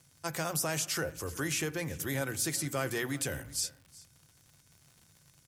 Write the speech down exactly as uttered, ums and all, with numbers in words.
dot com slash trip for free shipping and three sixty-five day returns.